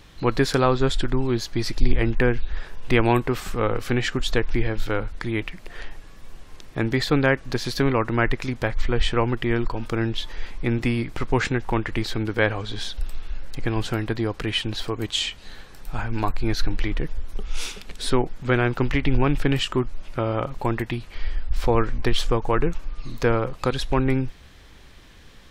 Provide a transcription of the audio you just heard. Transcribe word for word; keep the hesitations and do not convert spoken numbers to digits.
What this allows us to do is basically enter the amount of uh, finished goods that we have uh, created, and based on that the system will automatically backflush raw material components in the proportionate quantities from the warehouses. You can also enter the operations for which I am marking as completed. So when I'm completing one finished good uh, quantity for this work order, the corresponding